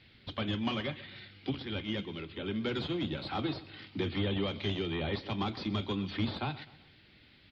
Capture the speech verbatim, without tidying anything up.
España en Málaga, puse la guía comercial en verso y ya sabes, decía yo aquello de a esta máxima concisa...